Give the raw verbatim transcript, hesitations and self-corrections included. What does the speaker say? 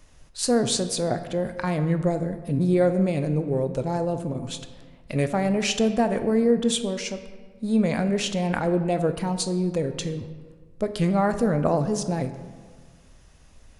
Sir, said Sir Ector, I am your brother, and ye are the man in the world that I love most. And if I understood that it were your disworship, ye may understand I would never counsel you thereto, but King Arthur and all his knights.